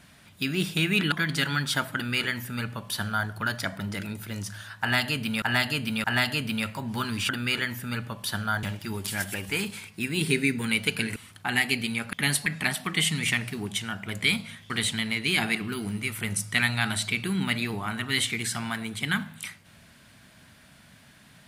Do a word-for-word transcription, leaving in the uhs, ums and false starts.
ఇవి heavy లోటెడ్ German shepherd male and female pups అన్న అని కూడా చెప్పడం జరిగింది ఫ్రెండ్స్. అలాగే దీని అలాగే దీని అలాగే దీని యొక్క బోన్ విషయం మేల్ అండ్ ఫీమేల్ పప్స్ అన్న దానికి వచ్చినట్లయితే ఇవి హెవీ బోన్ అయితే కలిగి. అలాగే దీని యొక్క ట్రాన్స్పోర్ట్ ట్రాన్స్పోర్టేషన్ విషయానికి వచ్చినట్లయితే ట్రాన్స్పోర్టేషన్ అనేది అవైలబుల్ ఉంది ఫ్రెండ్స్. తెలంగాణ స్టేటు మరియు ఆంధ్రప్రదేశ్ స్టేట్కి సంబంధించిన